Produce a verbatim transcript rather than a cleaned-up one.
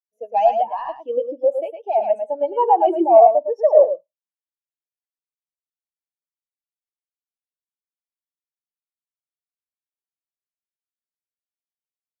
Você vai dar aquilo que você quer, mas você também não vai dar mais esmola para a pessoa.